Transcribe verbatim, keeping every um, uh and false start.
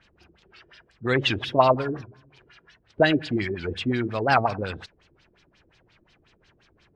Gracious Father, thank you that you've allowed us